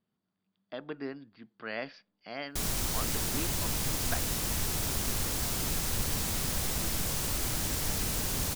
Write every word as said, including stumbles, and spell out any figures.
Abaddon, depressed and on the brink of suicide.